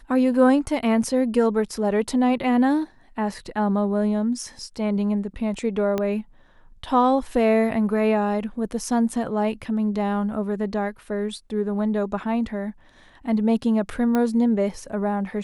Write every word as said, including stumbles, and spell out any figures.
"Are you going to answer Gilbert's letter tonight, Anna?" asked Elma Williams, standing in the pantry doorway, tall, fair, and gray-eyed, with the sunset light coming down over the dark firs through the window behind her, and making a primrose nimbus around her